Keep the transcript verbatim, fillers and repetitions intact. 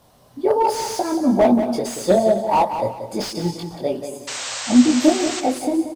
Your son went to serve at a distant place and became a